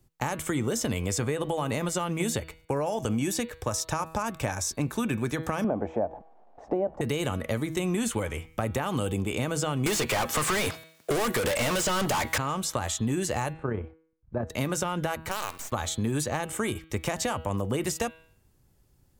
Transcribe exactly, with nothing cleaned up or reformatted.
Ad-free listening is available on Amazon Music for all the music plus top podcasts included with your Prime membership. Stay up to date on everything newsworthy by downloading the Amazon Music app for free. Or go to amazon.com slash news ad free. That's amazon.com slash news ad free to catch up on the latest ep-